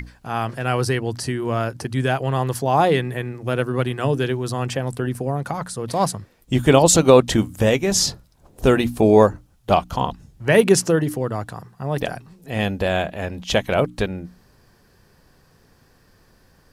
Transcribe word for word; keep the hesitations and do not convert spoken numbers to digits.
Um, and I was able to uh, to do that one on the fly and, and let everybody know that it was on Channel thirty-four on Cox. So it's awesome. You can also go to Vegas thirty-four dot com. Vegas thirty-four dot com. I like yeah. that. And uh, and check it out and